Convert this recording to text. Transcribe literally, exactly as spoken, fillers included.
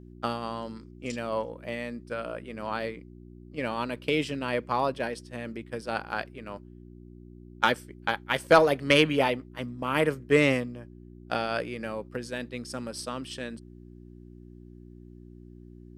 Um, you know, and uh, you know, I, you know, on occasion I apologized to him because I, I you know, I, I, I felt like maybe I, I might have been, uh, you know, presenting some assumptions.